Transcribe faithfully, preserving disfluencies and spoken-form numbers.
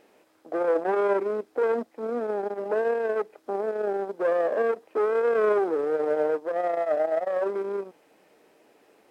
Gomori tanto